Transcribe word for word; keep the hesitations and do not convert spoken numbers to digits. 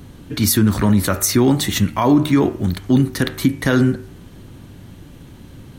Die Synchronisation zwischen Audio und Untertiteln